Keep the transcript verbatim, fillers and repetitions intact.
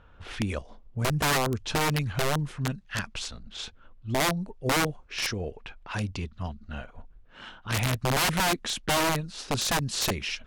feel when they are returning home from an absence, long or short, I did not know. I had never experienced the sensation